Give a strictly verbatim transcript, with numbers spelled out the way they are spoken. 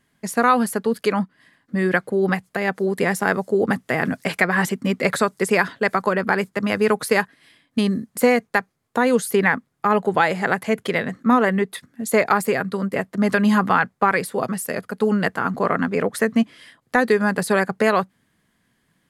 rauhassa tutkinut myyräkuumetta ja puutiaisaivokuumetta ja ehkä vähän sitten niitä eksoottisia lepakoiden välittämiä viruksia, niin se, että tajus siinä alkuvaiheella, että hetkinen, että mä olen nyt se asiantuntija, että meitä on ihan vaan pari Suomessa, jotka tunnetaan koronavirukset, niin täytyy myöntää, että se oli aika pelottavaa.